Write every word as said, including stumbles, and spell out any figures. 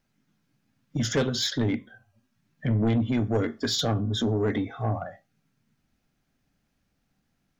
He fell asleep, and when he awoke the sun was already high.